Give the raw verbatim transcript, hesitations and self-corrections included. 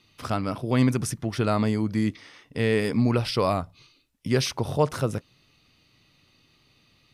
ואנחנו רואים את זה בסיפור של העם היהודי מול השואה. יש כוחות חזקים.